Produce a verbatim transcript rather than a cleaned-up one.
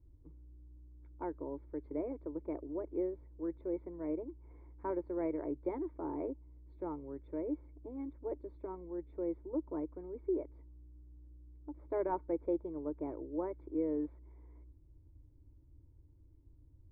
Our goals for today are to look at what is word choice in writing, how does a writer identify strong word choice, and what does strong word choice look like when we see it. Let's start off by taking a look at what is